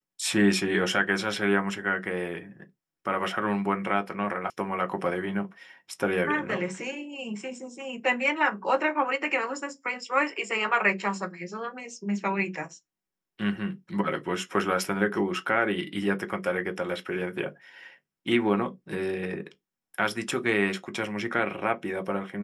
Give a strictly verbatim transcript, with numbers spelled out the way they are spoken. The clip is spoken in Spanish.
Sí, sí, o sea que esa sería música que para pasar un buen rato, ¿no? Rela tomo la copa de vino, estaría bien, ¿no? Ándale, sí, sí, sí, sí. También la otra favorita que me gusta es Prince Royce y se llama Recházame. Esas son mis, mis favoritas. Ujú. Vale, pues, pues las tendré que buscar y, y ya te contaré qué tal la experiencia. Y bueno, eh, has dicho que escuchas música rápida para el gimnasio.